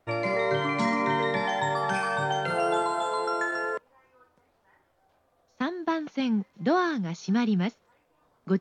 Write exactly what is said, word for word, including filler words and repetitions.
さんばん線、ドアが閉まります。